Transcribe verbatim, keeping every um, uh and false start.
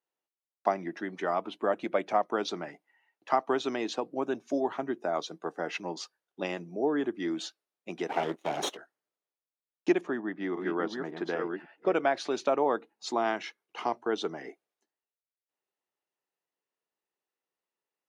Find Your Dream Job is brought to you by Top Resume. Top Resume has helped more than four hundred thousand professionals land more interviews and get hired faster. Get a free review of your resume today. Go to maxlist.org slash top resume.